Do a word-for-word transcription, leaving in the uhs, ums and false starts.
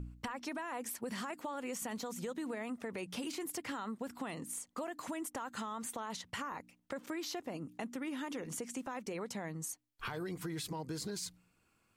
Pack your bags with high-quality essentials you'll be wearing for vacations to come with Quince. Go to quince.com slash pack for free shipping and three sixty-five day returns. Hiring for your small business?